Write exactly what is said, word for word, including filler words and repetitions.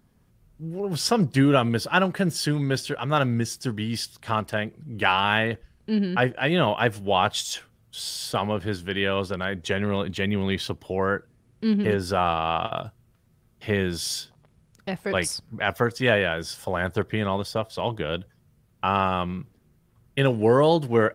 some dude on Mister I don't consume Mister I'm not a Mister Beast content guy. Mm-hmm. I, I, you know, I've watched some of his videos, and I genuinely, genuinely support mm-hmm. his, uh, his efforts, like efforts. Yeah, yeah, his philanthropy and all this stuff. It's all good. Um, in a world where